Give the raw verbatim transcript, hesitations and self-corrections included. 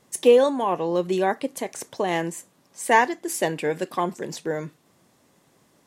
scale model of the architect's plans sat at the center of the conference room.